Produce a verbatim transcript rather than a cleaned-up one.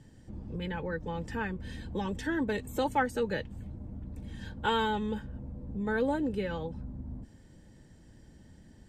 may not work long time, long term, but so far so good. Um, Merlon Gill.